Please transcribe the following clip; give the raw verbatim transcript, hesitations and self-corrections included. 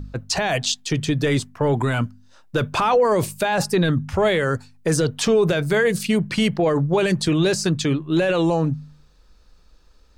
attached to today's program. The power of fasting and prayer is a tool that very few people are willing to listen to, let alone